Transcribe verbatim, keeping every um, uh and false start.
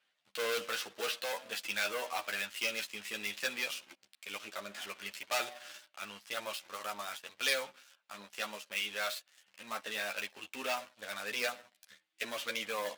todo el presupuesto destinado a prevención y extinción de incendios, que lógicamente es lo principal. Anunciamos programas de empleo, anunciamos medidas en materia de agricultura, de ganadería. Hemos venido